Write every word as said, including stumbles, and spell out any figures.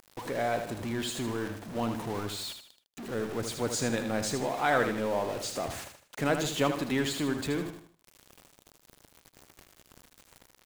look at the Deer Steward one course, or what's what's in it, and I say, well, I already know all that stuff. Can I just jump to Deer Steward two?